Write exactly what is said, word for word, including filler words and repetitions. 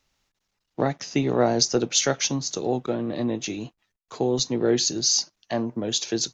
Reich theorized that obstructions to orgone energy cause neurosis and most physical.